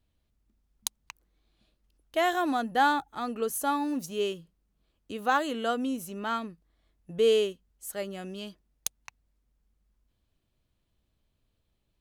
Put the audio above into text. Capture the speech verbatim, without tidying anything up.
Ker ramadan anglo-san vie ivan ilome zimam be sra nyamie.